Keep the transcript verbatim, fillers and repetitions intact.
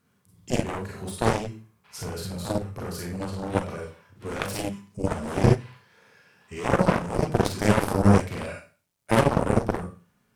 Y creo que justo ahí se ve si no son, pero si no son la pared, pues así una mujer. Y era una mujer, pero sí tiene forma de que era una mujer, pero